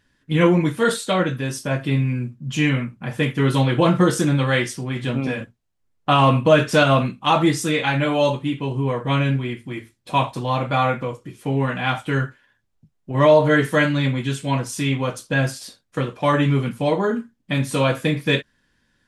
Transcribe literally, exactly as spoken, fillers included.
You know, when we first started this back in June, I think there was only one person in the race when we jumped Mm. in. Um, but um, obviously, I know all the people who are running. We've we've talked a lot about it both before and after. We're all very friendly, and we just want to see what's best for the party moving forward. And so I think that